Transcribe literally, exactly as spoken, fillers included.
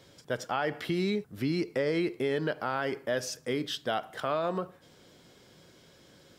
That's I P V A N I S H dot com.